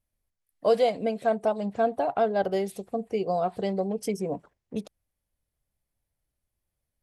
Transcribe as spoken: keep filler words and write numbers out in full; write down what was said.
Oye, me encanta, me encanta hablar de esto contigo, aprendo muchísimo. Y